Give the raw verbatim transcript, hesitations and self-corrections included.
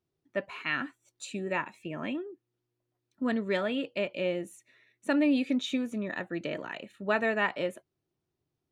the path to that feeling, when really it is something you can choose in your everyday life, whether that is